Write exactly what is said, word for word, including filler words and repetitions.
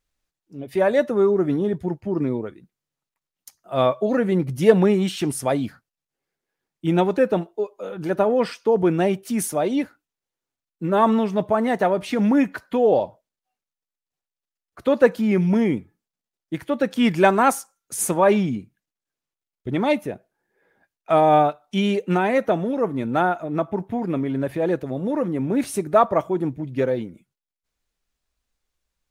фиолетовый уровень или пурпурный уровень. Уровень, где мы ищем своих. И на вот этом, для того, чтобы найти своих, нам нужно понять, а вообще мы кто? Кто такие мы? И кто такие для нас свои? Понимаете? И на этом уровне, на, на пурпурном или на фиолетовом уровне мы всегда проходим путь героини.